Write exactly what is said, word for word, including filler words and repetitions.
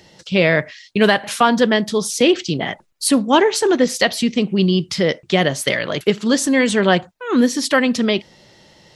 care, you know, that fundamental safety net. So what are some of the steps you think we need to get us there? Like if listeners are like, hmm, this is starting to make